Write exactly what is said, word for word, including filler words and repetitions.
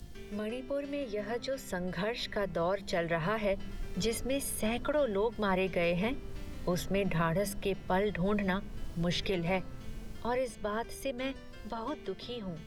मणिपुर में यह जो संघर्ष का दौर चल रहा है, जिसमें सैकड़ों लोग मारे गए हैं, उसमें ढाढ़स के पल ढूंढना मुश्किल है और इस बात से मैं बहुत दुखी हूँ।